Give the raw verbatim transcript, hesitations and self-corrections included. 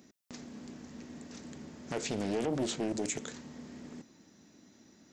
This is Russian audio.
афина я люблю своих дочек